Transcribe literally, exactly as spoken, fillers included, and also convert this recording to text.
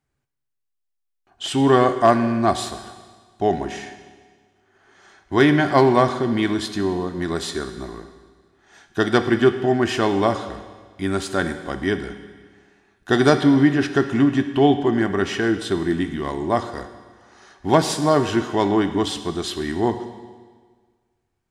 Сура Ан-Наср. Помощь. Во имя Аллаха Милостивого, Милосердного. Когда придет помощь Аллаха и настанет победа, когда ты увидишь, как люди толпами обращаются в религию Аллаха, восславь же хвалой Господа своего